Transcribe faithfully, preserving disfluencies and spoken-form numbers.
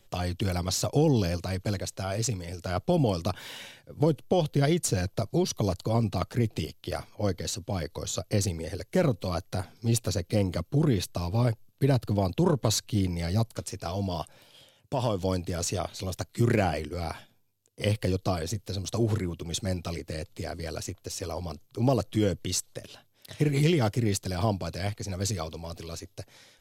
tai työelämässä olleilta, ei pelkästään esimiehiltä ja pomoilta. Voit pohtia itse, että uskallatko antaa kritiikkiä oikeissa paikoissa esimiehille, kertoa, että mistä se kenkä puristaa vai pidätkö vaan turpas kiinni ja jatkat sitä omaa pahoinvointiasi ja sellaista kyräilyä, ehkä jotain sitten semmoista uhriutumismentaliteettia vielä sitten siellä oman, omalla työpisteellä. Hiljaa kiristelee hampaita ja ehkä siinä vesiautomaatilla sitten